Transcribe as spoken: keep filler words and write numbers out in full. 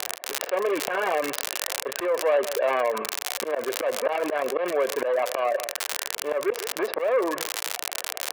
so many times it feels like, um, you know, just like driving down Glenwood today, I thought, you know, this this road,